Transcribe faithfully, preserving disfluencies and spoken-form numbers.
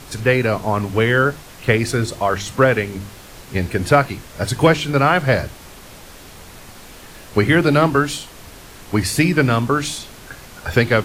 data on where cases are spreading in Kentucky? That's a question that I've had. We hear the numbers. We see the numbers. I think I've